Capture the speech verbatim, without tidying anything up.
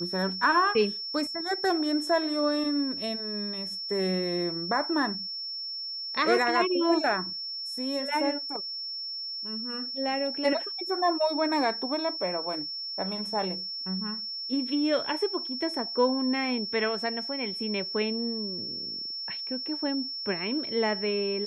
Ah, Sí. pues ella también salió en, en este Batman. Ah, Era claro, Gatúbela. Sí, claro, exacto. Ujú. claro, Que no claro. se me hizo una muy buena Gatúbela, pero bueno, también sale. Ujú. Y vio, hace poquito sacó una en, pero, o sea, no fue en el cine, fue en, ay, creo que fue en Prime, la de